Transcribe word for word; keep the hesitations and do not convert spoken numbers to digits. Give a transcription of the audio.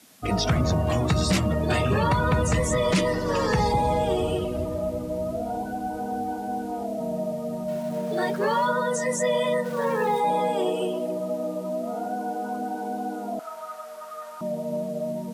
Constraints imposes on the pain. Like roses in the rain.